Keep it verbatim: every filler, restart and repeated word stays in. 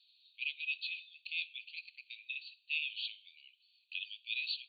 para garantir que, que a marca precarense tenha o seu valor, que não apareçam